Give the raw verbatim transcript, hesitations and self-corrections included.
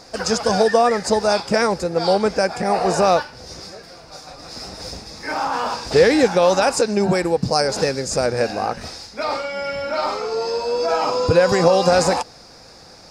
Just to hold on until that count, and the moment that count was up. There you go. That's a new way to apply a standing side headlock. But every hold has a...